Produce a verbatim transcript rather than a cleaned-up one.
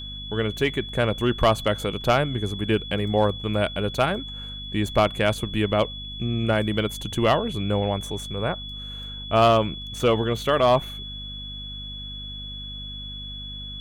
We're going to take it kind of three prospects at a time, because if we did any more than that at a time, these podcasts would be about ninety minutes to two hours, and no one wants to listen to that. Um, so we're going to start off